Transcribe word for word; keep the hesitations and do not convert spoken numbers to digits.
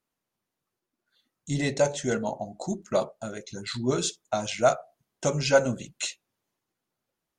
Il est actuellement en couple avec la joueuse Ajla Tomljanović.